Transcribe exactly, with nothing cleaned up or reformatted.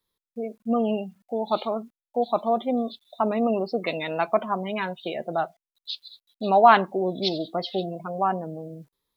ที่มึงกูขอโทษกูขอโทษที่ทำให้มึงรู้สึกอย่างนั้นแล้วก็ทำให้งานเสียแต่แบบเมื่อวานกูอยู่ประชุมทั้งวันนะมึง